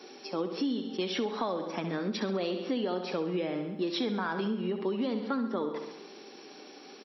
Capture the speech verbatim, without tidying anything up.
球季结束后才能成为自由球员，也是马林鱼不愿放走他。